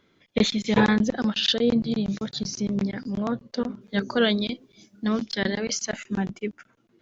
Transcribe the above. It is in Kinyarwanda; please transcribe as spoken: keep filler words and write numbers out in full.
yashyize hanze amashusho y'indirimbo Kizimyamwoto yakoranye na mubyara we Safi Madiba